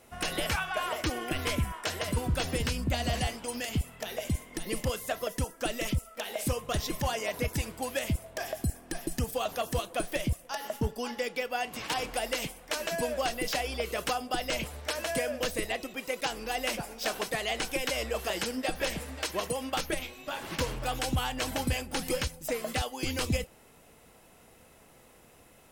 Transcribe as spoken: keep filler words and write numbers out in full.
Kale, kale, kale, kale. Uka penintala landume. Kale, nimposa kotu kale, kale. Soba shifoya tetinkube. Tufuaka fuaka fe. Ukundege bandi ay kale. Pungwane shaile tapambale. Kembo sela tupite kangale. Shakutala likele loka yunda pe. Wabomba pe. Konga mumano ngume nkutwe. Senda wino get.